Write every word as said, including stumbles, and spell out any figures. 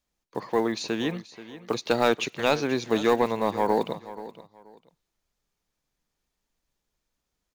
— похвалився він, простягаючи князеві звойовану нагороду.